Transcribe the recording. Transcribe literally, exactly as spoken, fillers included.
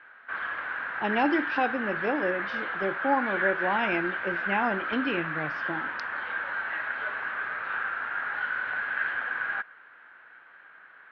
Another pub in the village, the former Red Lion, is now an Indian restaurant.